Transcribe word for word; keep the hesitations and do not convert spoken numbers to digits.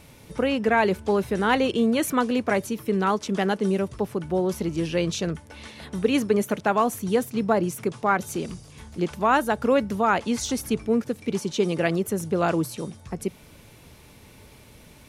проиграли в полуфинале и не смогли пройти в финал чемпионата мира по футболу среди женщин. В Брисбене стартовал съезд лейбористской партии. Литва закроет два из шести пунктов пересечения границы с Беларусью. А теперь